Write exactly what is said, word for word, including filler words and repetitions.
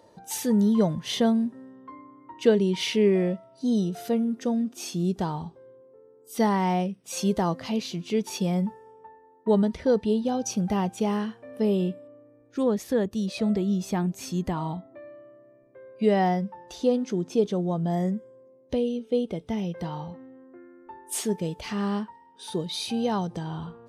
赐你永生。这里是一分钟祈祷。在祈祷开始之前，我们特别邀请大家为若瑟弟兄的意向祈祷。愿天主借着我们卑微的代祷，赐给他所需要的